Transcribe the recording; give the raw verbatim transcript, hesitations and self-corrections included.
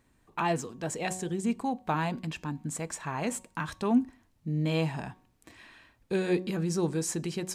Also, das erste Risiko beim entspannten Sex heißt, Achtung, Nähe. Äh, ja, wieso? Wirst du dich jetzt